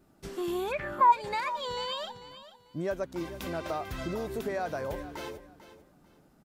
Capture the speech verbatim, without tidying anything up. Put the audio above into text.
えー、なになに？宮崎ひなたフルーツフェアだよ。